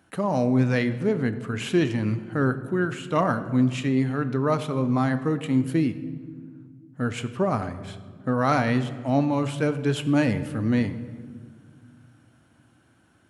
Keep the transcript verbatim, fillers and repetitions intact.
recall with a vivid precision her queer start when she heard the rustle of my approaching feet, her surprise, her eyes almost of dismay for me.